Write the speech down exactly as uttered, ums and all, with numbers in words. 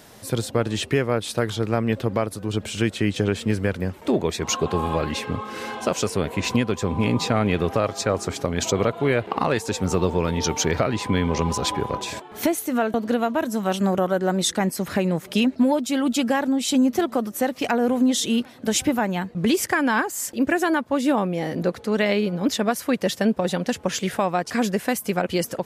Coraz bardziej śpiewać, także dla mnie to bardzo duże przeżycie i cieszę się niezmiernie. Długo się przygotowywaliśmy. Zawsze są jakieś niedociągnięcia, niedotarcia, coś tam jeszcze brakuje, ale jesteśmy zadowoleni, że przyjechaliśmy i możemy zaśpiewać. Festiwal odgrywa bardzo ważną rolę dla mieszkańców Hajnówki. Młodzi ludzie garną się nie tylko do cerkwi, ale również i do śpiewania. Bliska nas impreza na poziomie, do której no, trzeba swój też ten poziom też poszlifować. Każdy festiwal jest o